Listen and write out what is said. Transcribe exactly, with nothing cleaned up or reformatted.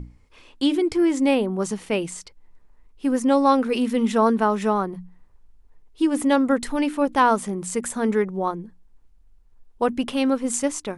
Even to his name was effaced. He was no longer even Jean Valjean. He was number twenty-four thousand six hundred one. What became of his sister?